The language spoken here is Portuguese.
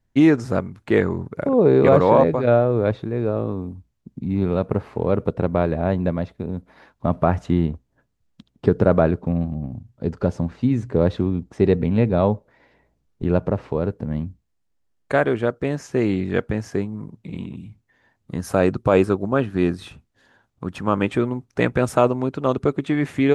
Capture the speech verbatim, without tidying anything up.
ido, sabe? Porque é o- a Pô, eu acho Europa. legal, eu acho legal ir lá pra fora pra trabalhar, ainda mais que eu- com a parte que eu trabalho com educação física, eu acho que seria bem legal ir lá pra fora também. Cara, eu já pensei, já pensei em, em, em sair do país algumas vezes. Ultimamente eu não tenho pensado muito não. Depois que eu tive filho,